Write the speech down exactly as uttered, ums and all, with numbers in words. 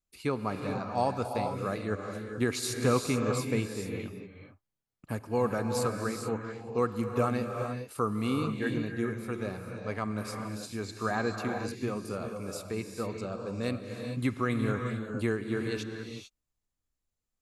healed my dad, all the things, right? You're, you're stoking this faith in you. Like, Lord, I'm so grateful. Lord, you've done it for me. You're going to do it for them. Like, I'm going to just gratitude. This builds up and this faith builds up. And then you bring your, your, your issue.